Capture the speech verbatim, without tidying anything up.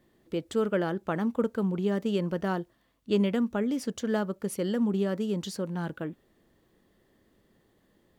பெற்றோர்களால் பணம் கொடுக்க முடியாது என்பதால் என்னிடம் பள்ளி சுற்றுலாவுக்கு செல்ல முடியாது என்று சொன்னார்கள்.